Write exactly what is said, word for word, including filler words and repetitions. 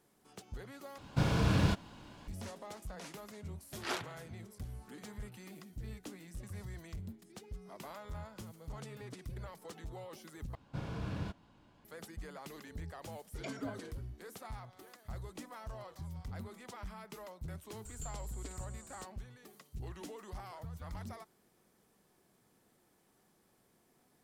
Baby girl, this your backside, it doesn't look so minute. Freaky, freaky, big Chris, easy with me. Abala, I'm a honey lady, pin out for the wall, she's a fancy girl, I know they make her up. See the doggy, it's up. I go give her rod, I go give her hard rock. Then to Opie's house, so they run the town. Odu, Odu, how? Now, match